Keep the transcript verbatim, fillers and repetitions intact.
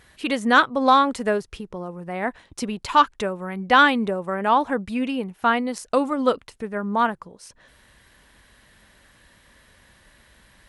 She does not belong to those people over there, to be talked over and dined over and all her beauty and fineness overlooked through their monocles.